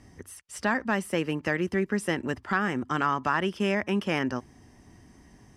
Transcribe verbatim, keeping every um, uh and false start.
Start by saving thirty-three percent with Prime on all body care and candle.